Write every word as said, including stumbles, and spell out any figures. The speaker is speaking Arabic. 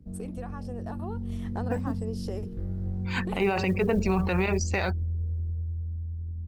بس انت رايحه عشان القهوه، انا رايحه عشان الشاي. ايوه، عشان كده انت مهتميه بالشاي اكتر.